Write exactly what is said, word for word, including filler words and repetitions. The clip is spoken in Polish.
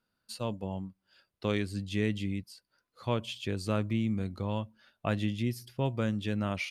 sobą. To jest dziedzic. Chodźcie, zabijmy go, a dziedzictwo będzie nasze.